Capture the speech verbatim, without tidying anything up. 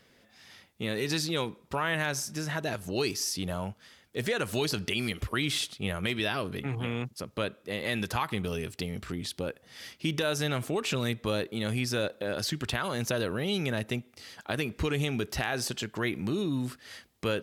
You know, it's just, you know, Bryan has doesn't have that voice, you know. If he had a voice of Damian Priest, you know, maybe that would be, mm-hmm. you know, so, but, and the talking ability of Damian Priest, but he doesn't, unfortunately, but, you know, he's a, a super talent inside that ring. And I think, I think putting him with Taz is such a great move, but